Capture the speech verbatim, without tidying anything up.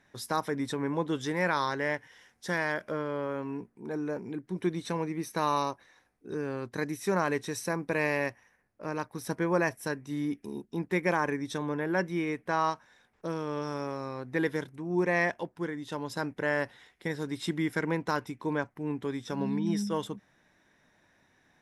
staff, diciamo, in modo generale, c'è ehm, nel, nel punto, diciamo, di vista eh, tradizionale, c'è sempre eh, la consapevolezza di i- integrare, diciamo, nella dieta eh, delle verdure oppure, diciamo, sempre, che ne so, di cibi fermentati come appunto, diciamo, miso,